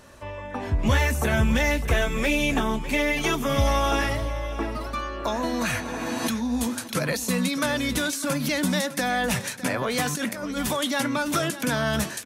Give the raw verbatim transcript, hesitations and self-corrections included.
Muéstrame el camino que yo voy. Oh, tú, tú eres el imán y yo soy el metal. Me voy acercando y voy armando el plan.